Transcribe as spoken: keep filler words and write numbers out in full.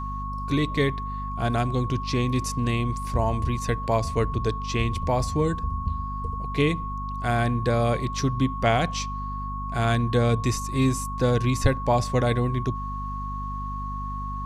click it, and I'm going to change its name from reset password to the change password. Okay, and uh, it should be patch, and uh, this is the reset password. I don't need to